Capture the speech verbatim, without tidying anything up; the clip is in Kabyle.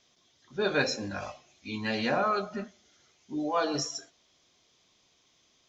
Baba-tneɣ inna-aɣ-d: Uɣalet!